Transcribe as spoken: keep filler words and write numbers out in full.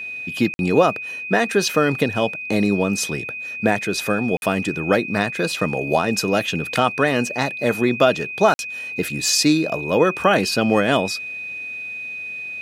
Keeping you up, Mattress Firm can help anyone sleep. Mattress Firm will find you the right mattress from a wide selection of top brands at every budget. Plus, if you see a lower price somewhere else,